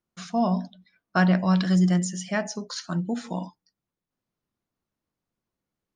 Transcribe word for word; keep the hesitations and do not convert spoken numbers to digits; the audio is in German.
Beaufort war der Ort Residenz des Herzogs von Beaufort.